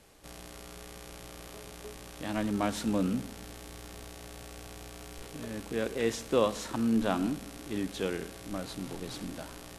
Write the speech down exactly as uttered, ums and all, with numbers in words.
하나님 말씀은 구약 에스더 삼 장 일 절 말씀 보겠습니다.